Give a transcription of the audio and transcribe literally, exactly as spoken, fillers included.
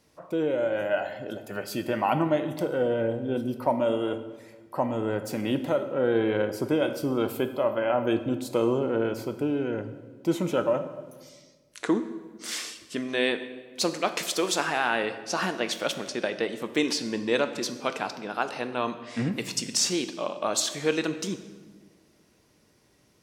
Det er, eller det vil jeg sige, det er meget normalt. Jeg er lige kommet, kommet til Nepal, så det er altid fedt at være ved et nyt sted, så det, det synes jeg er godt. Cool. Jamen, øh, som du nok kan forstå, så har jeg, så har jeg en række spørgsmål til dig i dag i forbindelse med netop det, som podcasten generelt handler om, mm-hmm. effektivitet, og, og så skal vi høre lidt om din.